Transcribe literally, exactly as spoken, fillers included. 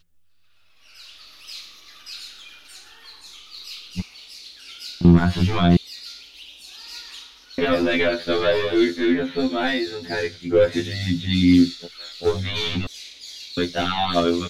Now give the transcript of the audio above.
Massa demais. Legal, legal, eu, eu já sou mais um cara que gosta de, de ouvir e tal. Eu